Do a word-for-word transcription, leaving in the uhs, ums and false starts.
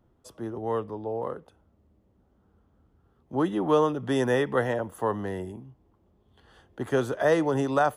This be the word of the Lord. Were you willing to be an Abraham for me? Because A, when he left